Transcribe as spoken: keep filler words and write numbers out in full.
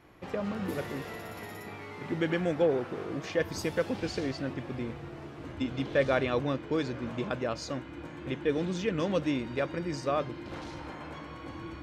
Aqui é a mandíbula aqui. Aqui o bebê mongol, o chefe sempre aconteceu isso, né? Tipo de, de, de pegarem alguma coisa de, de radiação. Ele pegou um dos genomas de, de aprendizado.